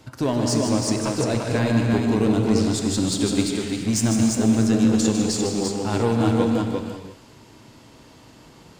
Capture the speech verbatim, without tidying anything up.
Aktuálnej situácii, a to aj krajiny po koronakrízovou skúsenosťou tých významných obmedzení osobných slobôd a rovnako